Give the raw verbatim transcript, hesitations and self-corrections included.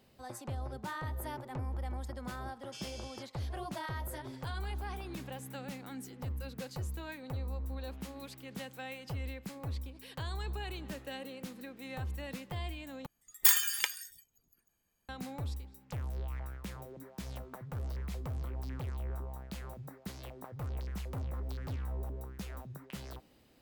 себе улыбаться, потому, потому что думала, вдруг ты будешь ругаться. А мой парень непростой, он сидит уж год шестой, у него пуля в пушке для твоей черепушки. А мой парень татарин, в любви авторитарин, у мушки.